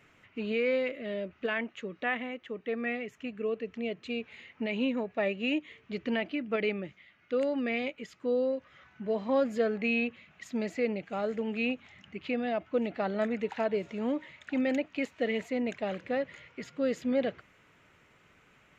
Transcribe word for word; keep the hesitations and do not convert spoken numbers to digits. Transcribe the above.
ये प्लांट छोटा है, छोटे में इसकी ग्रोथ इतनी अच्छी नहीं हो पाएगी जितना कि बड़े में। तो मैं इसको बहुत जल्दी इसमें से निकाल दूंगी। देखिए मैं आपको निकालना भी दिखा देती हूँ कि मैंने किस तरह से निकाल कर इसको इसमें रख